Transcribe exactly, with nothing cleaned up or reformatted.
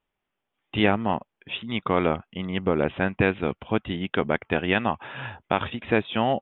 Thiamphenicol inhibe la synthèse protéique bactérienne par fixation